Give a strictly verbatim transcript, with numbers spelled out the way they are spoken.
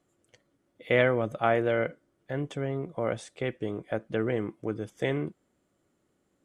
Air was either entering or escaping at the rim with a thin